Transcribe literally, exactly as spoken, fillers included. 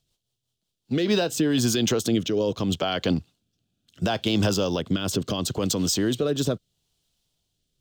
maybe that series is interesting if Joel comes back and that game has a like massive consequence on the series, but I just have